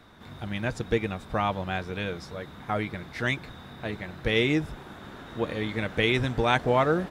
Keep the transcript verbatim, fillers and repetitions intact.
I mean, that's a big enough problem as it is. Like, how are you going to drink? How are you going to bathe? What, are you going to bathe in black water?